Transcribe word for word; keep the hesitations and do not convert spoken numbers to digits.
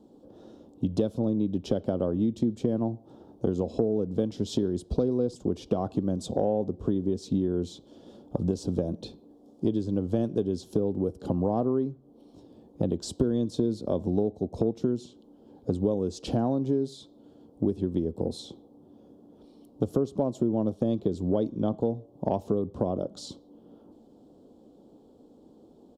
You definitely need to check out our YouTube channel. There's a whole Adventure Series playlist which documents all the previous years of this event. It is an event that is filled with camaraderie and experiences of local cultures, as well as challenges with your vehicles. The first sponsor we want to thank is White Knuckle Off-Road Products.